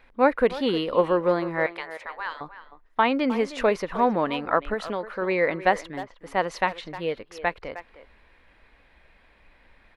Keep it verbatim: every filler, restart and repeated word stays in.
Nor could he, overruling her against her will, find in his choice of home-owning or personal career investment the satisfaction he had expected.